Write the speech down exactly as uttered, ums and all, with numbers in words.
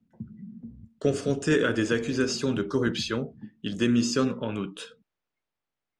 Confronté à des accusations de corruption, il démissionne en août.